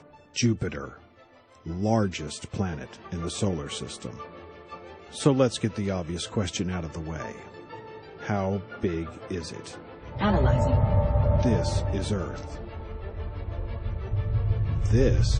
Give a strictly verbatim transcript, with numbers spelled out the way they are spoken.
Jupiter, largest planet in the solar system. So let's get the obvious question out of the way. How big is it? Analyzing. This is Earth. This